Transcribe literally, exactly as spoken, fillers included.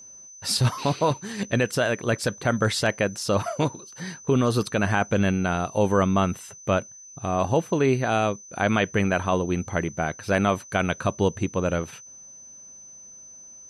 So, and it's like, like September second. So who knows what's going to happen in uh, over a month. But uh, hopefully uh, I might bring that Halloween party back, because I know I've gotten a couple of people that have